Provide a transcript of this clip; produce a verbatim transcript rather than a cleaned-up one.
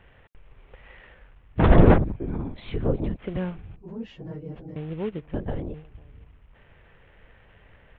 Сегодня у тебя больше, наверное, не будет заданий.